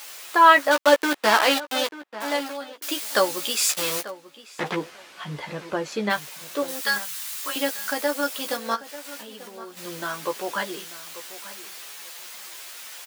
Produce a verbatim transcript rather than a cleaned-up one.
ꯇꯥꯔꯕꯗꯨꯗ ꯑꯩꯒꯤ ꯂꯂꯣꯟ ꯏꯇꯤꯛ ꯇꯧꯕꯒꯤ ꯁꯦꯟ ꯑꯗꯨ ꯍꯟꯊꯔꯛꯄ ꯑꯁꯤꯅ ꯇꯨꯡꯗ ꯑꯣꯏꯔꯛꯀꯗꯕꯒꯤꯗꯃꯛ ꯑꯩꯕꯨ ꯅꯨꯡꯅꯥꯡꯕ ꯄꯣꯛꯍꯜꯂꯤ꯫